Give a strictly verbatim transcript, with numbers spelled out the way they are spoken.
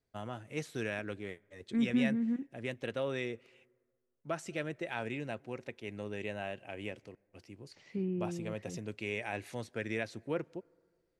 mamá. Eso era lo que habían hecho. Y Ujú, habían, ujú. habían tratado de básicamente abrir una puerta que no deberían haber abierto los tipos, Sí, básicamente sí. haciendo que Alphonse perdiera su cuerpo